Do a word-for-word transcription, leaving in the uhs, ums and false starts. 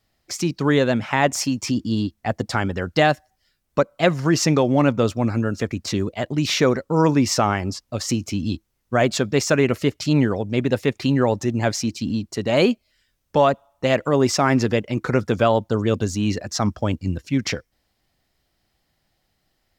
sixty-three of them had C T E at the time of their death, but every single one of those one hundred fifty-two at least showed early signs of C T E, right? So if they studied a fifteen-year-old, maybe the fifteen-year-old didn't have C T E today, but they had early signs of it and could have developed the real disease at some point in the future.